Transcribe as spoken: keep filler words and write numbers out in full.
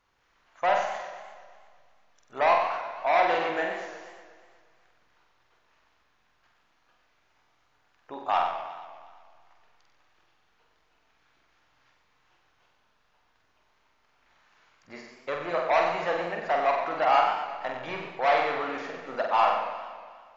First, lock all elements to R. This, every, all these elements are locked to the R and give Y revolution to the R.